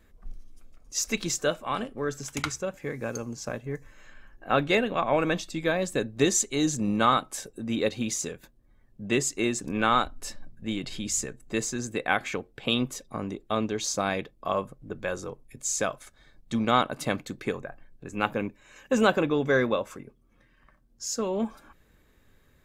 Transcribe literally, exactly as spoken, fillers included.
sticky stuff on it. Where's the sticky stuff? Here, I got it on the side here. Again, I want to mention to you guys that this is not the adhesive. This is not the adhesive. This is the actual paint on the underside of the bezel itself. Do not attempt to peel that. It's not going to, it's not going to go very well for you. So